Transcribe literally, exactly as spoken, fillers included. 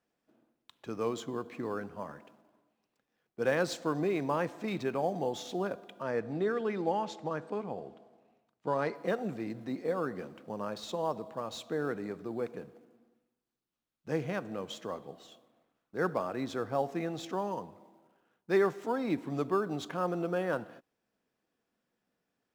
to those who are pure in heart. But as for me, my feet had almost slipped. I had nearly lost my foothold, for I envied the arrogant when I saw the prosperity of the wicked. They have no struggles. Their bodies are healthy and strong. They are free from the burdens common to man.